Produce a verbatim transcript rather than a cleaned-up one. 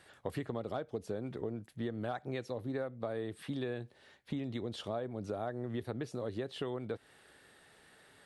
auf vier Komma drei Prozent. Und wir merken jetzt auch wieder bei viele, vielen, die uns schreiben und sagen, wir vermissen euch jetzt schon.